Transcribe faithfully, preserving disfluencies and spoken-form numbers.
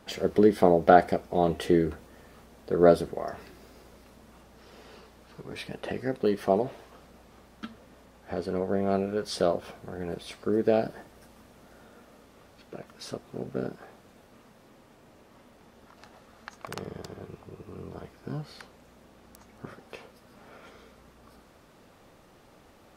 our bleed funnel back up onto the reservoir. So we're just going to take our bleed funnel, it has an O-ring on it itself, we're going to screw that. Let's back this up a little bit, and like this. Perfect.